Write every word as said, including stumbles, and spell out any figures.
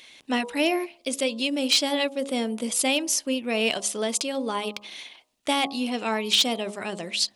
My prayer is that you may shed over them the same sweet ray of celestial light that you have already shed over others.